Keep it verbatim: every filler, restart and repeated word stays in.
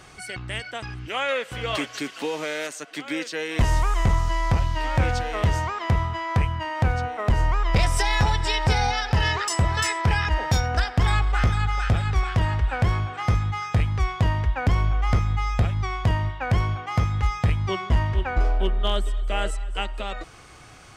setenta. E aí, fiote? Que, que porra é essa? Que beat é esse? Que beat é esse? Esse é o D J Amanda, o mais brabo da tropa. O, o, o nosso caso acaba.